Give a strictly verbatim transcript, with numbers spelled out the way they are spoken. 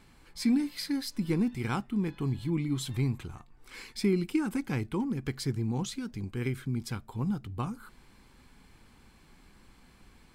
Συνέχισε στη γενέτειρά του με τον Γιούλιους Βίνκλα. Σε ηλικία δέκα ετών έπαιξε δημόσια την περίφημη τσακώνα του Μπαχ